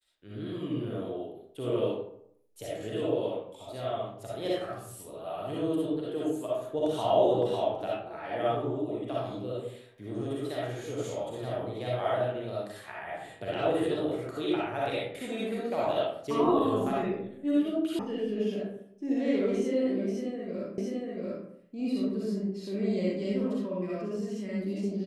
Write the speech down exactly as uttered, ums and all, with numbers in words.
嗯，我就简直就好像怎么也打不死了，就就就我跑我都跑不赶来。然后如果遇到一个，比如说就像是射手，就像我那天玩的那个凯，本来我觉得我是可以把他给 Q Q Q 跳的，结果我就发现，是是是，这里面有一些有一些那个一些那个英雄，就是属于研研究手表，就之前觉醒